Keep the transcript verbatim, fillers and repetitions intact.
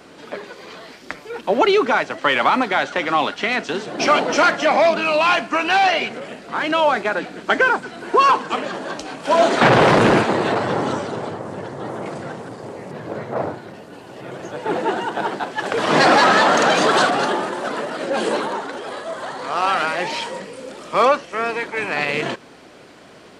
Oh, what are you guys afraid of? I'm the guy who's taking all the chances. Chuck, Chuck, you're holding a live grenade! I know, I gotta... I gotta... Whoa! Whoa! All right. Who'll throw the grenade?